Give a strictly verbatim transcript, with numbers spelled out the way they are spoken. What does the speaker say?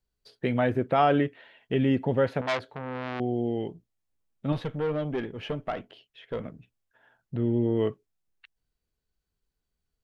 tem mais detalhe. Ele conversa mais com o... Eu não sei o primeiro nome dele, o Sean Pike, acho que é o nome. Do...